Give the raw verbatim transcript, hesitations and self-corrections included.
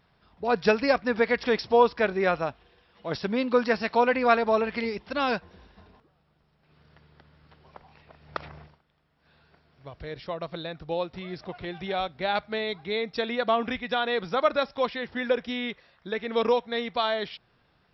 बहुत जल्दी अपने विकेट्स को एक्सपोज कर दिया था और समीन गुल जैसे क्वालिटी वाले बॉलर के लिए इतना फिर शॉट ऑफ लेंथ बॉल थी, इसको खेल दिया गैप में, गेंद चली है बाउंड्री की जानिब, जबरदस्त कोशिश फील्डर की लेकिन वो रोक नहीं पाए।